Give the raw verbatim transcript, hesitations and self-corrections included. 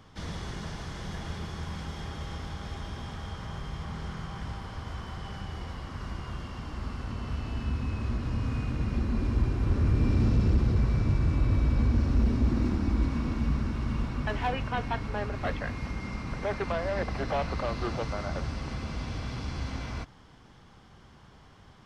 I'm heavy contact to Miami departure. Contact to Miami, two Papa Conquer, seven nine ahead.